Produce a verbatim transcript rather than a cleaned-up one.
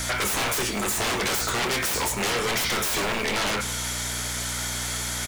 Er befand sich im Gefolge des Königs auf mehreren Stationen innerhalb